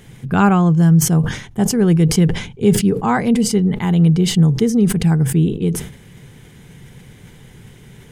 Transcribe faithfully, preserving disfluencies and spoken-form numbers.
got all of them. So that's a really good tip. If you are interested in adding additional Disney photography, it's